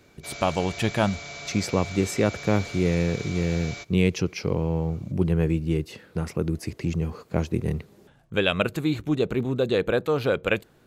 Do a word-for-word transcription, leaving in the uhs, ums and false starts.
Pavol Čekan. Čísla v desiatkách je, je niečo, čo budeme vidieť v nasledujúcich týždňoch každý deň. Veľa mŕtvych bude pribúdať aj preto, že pre...